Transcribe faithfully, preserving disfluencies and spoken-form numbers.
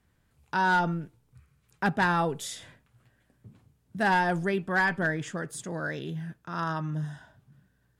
um, about the Ray Bradbury short story, um,